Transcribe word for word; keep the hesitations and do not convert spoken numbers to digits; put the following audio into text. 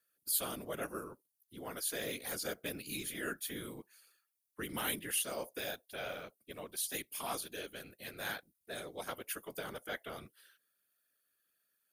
sun, whatever you want to say. Has that been easier to remind yourself that, uh, you know, to stay positive and, and that, that will have a trickle down effect on